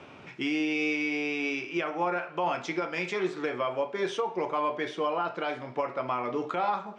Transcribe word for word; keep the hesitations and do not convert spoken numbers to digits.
E, e agora, bom, antigamente eles levavam a pessoa, colocavam a pessoa lá atrás no porta-mala do carro